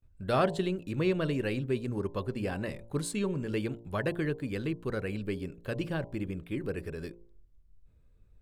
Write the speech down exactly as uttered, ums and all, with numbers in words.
டார்ஜிலிங் இமயமலை ரயில்வேயின் ஒரு பகுதியான குர்சியோங் நிலையம் வடகிழக்கு எல்லைப்புற ரயில்வேயின் கதிஹார் பிரிவின் கீழ் வருகிறது.